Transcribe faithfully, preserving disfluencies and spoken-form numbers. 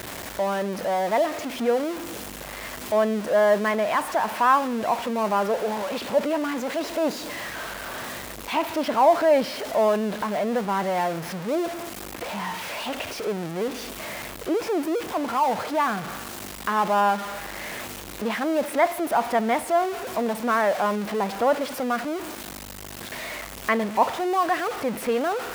und äh, relativ jung. Und äh, meine erste Erfahrung mit Octomore war so, oh, ich probiere mal so richtig heftig rauchig. Und am Ende war der so perfekt in sich. Intensiv vom Rauch, ja. Aber wir haben jetzt letztens auf der Messe, um das mal ähm, vielleicht deutlich zu machen, einen Octomore gehabt, den Zehner,